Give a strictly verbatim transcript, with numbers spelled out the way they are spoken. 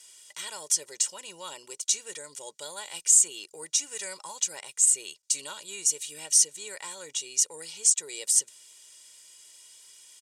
Adults over twenty-one with Juvederm Volbella X C or Juvederm Ultra X C. Do not use if you have severe allergies or a history of severe